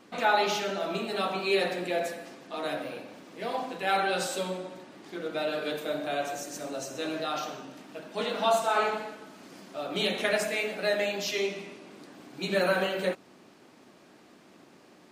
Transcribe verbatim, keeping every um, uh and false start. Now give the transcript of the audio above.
Radikálisan a mindennapi életünket a remény. Jó? Tehát erről lesz szó, körülbelül ötven perc, ezt hiszem lesz az előadásom. Tehát hogyan használjuk, uh, mi a keresztény reménység, miben reménykedünk.